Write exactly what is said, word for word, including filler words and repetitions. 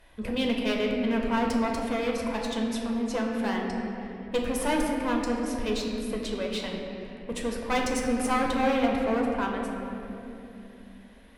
and communicated, in reply to multifarious questions from his young friend, a precise account of his patient's situation, which was quite as consolatory and full of promise